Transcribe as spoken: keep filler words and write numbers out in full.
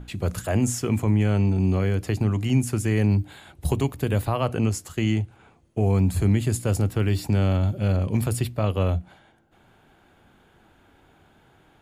über Trends zu informieren, neue Technologien zu sehen, Produkte der Fahrradindustrie. Und für mich ist das natürlich eine äh, unverzichtbare